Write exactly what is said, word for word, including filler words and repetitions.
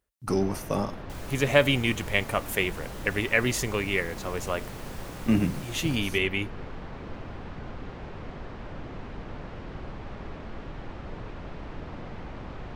go with that. He's a heavy New Japan Cup favorite. Every every single year, it's always like, mm-hmm. Ishii, baby.